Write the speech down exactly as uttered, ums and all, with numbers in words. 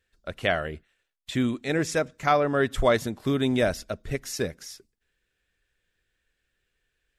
a carry, to intercept Kyler Murray twice, including, yes, a pick six.